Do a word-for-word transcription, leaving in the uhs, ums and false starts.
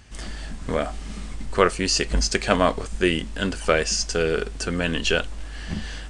well, quite a few seconds to come up with the interface to, to manage it.